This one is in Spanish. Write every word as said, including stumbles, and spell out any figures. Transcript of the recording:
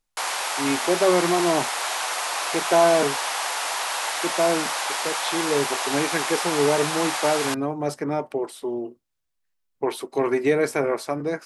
Y cuéntame, hermano, ¿qué tal? ¿Qué tal está Chile? Porque me dicen que es un lugar muy padre, ¿no? Más que nada por su, por su cordillera esta de los Andes.